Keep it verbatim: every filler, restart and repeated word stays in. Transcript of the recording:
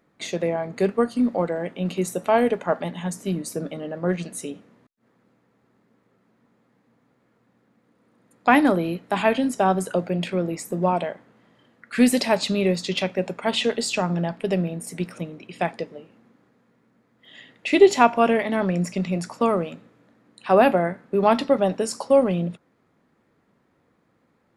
Make sure they are in good working order in case the fire department has to use them in an emergency. Finally, the hydrant's valve is open to release the water. Crews attach meters to check that the pressure is strong enough for the mains to be cleaned effectively. Treated tap water in our mains contains chlorine. However, we want to prevent this chlorine